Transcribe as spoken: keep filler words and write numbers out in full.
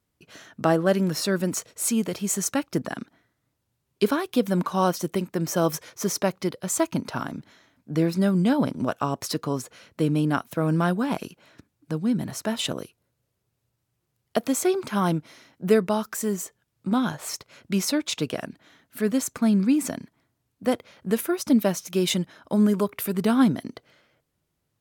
by letting the servants see that he suspected them. If I give them cause to think themselves suspected a second time, there's no knowing what obstacles they may not throw in my way, the women especially. At the same time, their boxes must be searched again, for this plain reason, that the first investigation only looked for the diamond.